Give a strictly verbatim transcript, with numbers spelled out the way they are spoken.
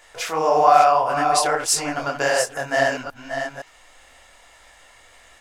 for a little while, and then we started seeing them a bit, and then, and then